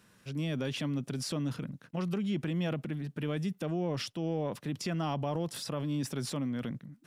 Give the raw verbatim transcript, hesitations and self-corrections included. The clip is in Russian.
важнее, да, чем на традиционных рынках. Может, другие примеры при- приводить того, что в крипте наоборот в сравнении с традиционными рынками?